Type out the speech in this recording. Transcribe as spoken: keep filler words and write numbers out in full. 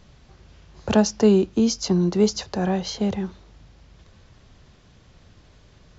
простые истины двести вторая серия